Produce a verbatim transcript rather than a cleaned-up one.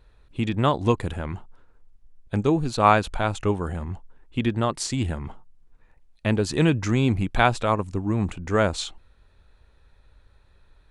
He did not look at him, and though his eyes passed over him, he did not see him, and as in a dream he passed out of the room to dress.